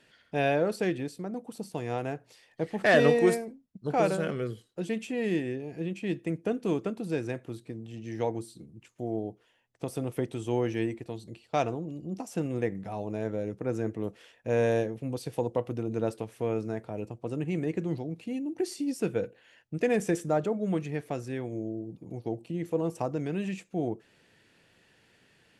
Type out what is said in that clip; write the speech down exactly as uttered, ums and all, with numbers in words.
É, eu sei disso, mas não custa sonhar, né? É É, não custa, porque, não custa sonhar cara, mesmo. a gente, a gente tem tanto, tantos exemplos que- de, de jogos, tipo, que estão sendo feitos hoje aí, que estão, que, cara, não, não tá sendo legal, né, velho? Por exemplo, é, como você falou, o próprio The The Last of Us, né, cara? Estão fazendo remake de um jogo que não precisa, velho. Não tem necessidade alguma de refazer o, um jogo que foi lançado há menos de, tipo,